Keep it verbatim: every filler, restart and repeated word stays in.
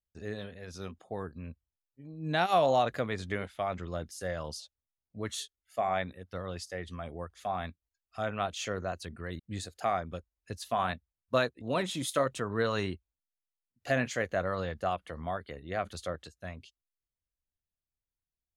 is important. Now, a lot of companies are doing founder-led sales, which fine at the early stage might work fine. I'm not sure that's a great use of time, but it's fine. But once you start to really penetrate that early adopter market, you have to start to think,